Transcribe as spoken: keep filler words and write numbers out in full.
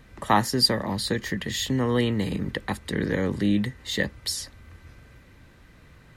Classes are also traditionally named after their lead ships.